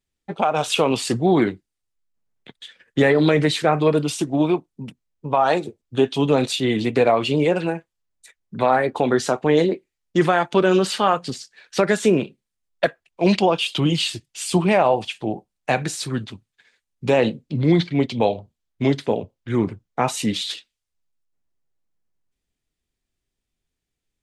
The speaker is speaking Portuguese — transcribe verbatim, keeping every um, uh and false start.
O cara aciona o seguro, e aí uma investigadora do seguro vai ver tudo antes de liberar o dinheiro, né? Vai conversar com ele e vai apurando os fatos. Só que assim, é um plot twist surreal, tipo, é absurdo. Velho, muito, muito bom. Muito bom, juro. Assiste.